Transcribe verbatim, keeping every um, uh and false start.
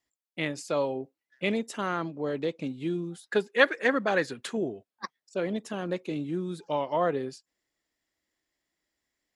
And so anytime where they can use, because every, everybody's a tool. So anytime they can use our artists